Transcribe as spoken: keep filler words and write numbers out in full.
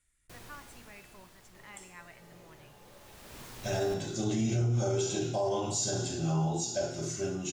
The party rode forth at an early hour in the morning. And the leader posted armed sentinels at the fringe